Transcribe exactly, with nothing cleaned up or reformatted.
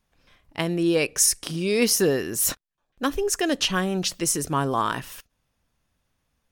And the excuses. Nothing's going to change. This is my life.